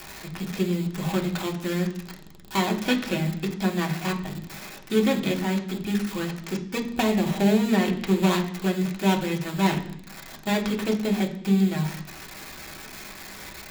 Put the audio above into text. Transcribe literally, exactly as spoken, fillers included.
and continuing to horticulture. I'll take care it shall not happen, even if I should be forced to sit by the whole night to watch when the strawberries are ripe. Auntie Krista had seen enough.